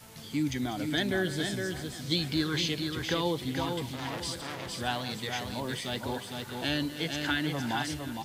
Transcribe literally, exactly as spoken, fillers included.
Huge amount of vendors. This is the dealership to go if you want to buy this rally edition motorcycle, and it's kind of a must.